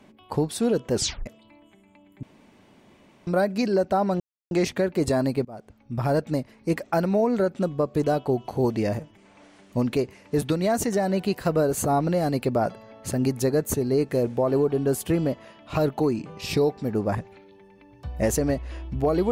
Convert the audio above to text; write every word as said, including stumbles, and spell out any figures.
खूबसूरत तस्वीर। सम्राज्ञी लता मंगेशकर के जाने के बाद भारत ने एक अनमोल रत्न बपिदा को खो दिया है। उनके इस दुनिया से जाने की खबर सामने आने के बाद संगीत जगत से लेकर बॉलीवुड इंडस्ट्री में हर कोई शोक में डूबा है। ऐसे में बॉलीवुड